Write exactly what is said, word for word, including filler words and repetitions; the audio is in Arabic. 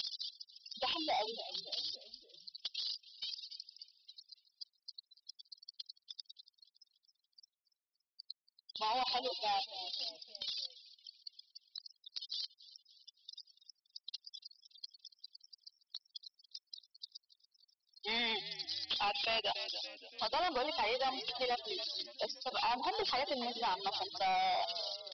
ده حلو قوي قوي قوي قوي. ما هو حلو ده. امم عارفاه ده. فده انا بقولك عليه ده مشكله فيه، بس تبقى مهم في حياه الناس عامه. ف